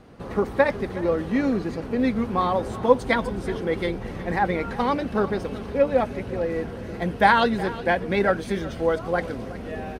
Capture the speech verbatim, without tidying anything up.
perfect, if you will, or use this affinity group model, spokes council decision making, and having a common purpose that was clearly articulated and values that, that made our decisions for us collectively.